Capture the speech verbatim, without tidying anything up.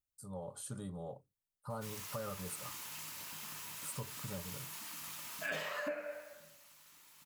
ツの種類も棚にいっぱいあるわけですか？ストックじゃなくて。